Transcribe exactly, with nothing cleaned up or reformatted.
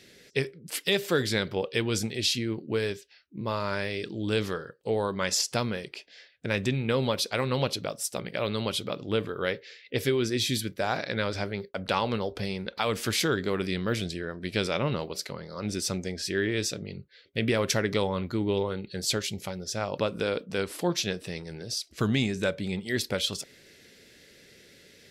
If, if, for example, it was an issue with my liver or my stomach, and I didn't know much, I don't know much about the stomach. I don't know much about the liver, right? If it was issues with that and I was having abdominal pain, I would for sure go to the emergency room because I don't know what's going on. Is it something serious? I mean, maybe I would try to go on Google and, and search and find this out. But the, the fortunate thing in this for me is that being an ear specialist,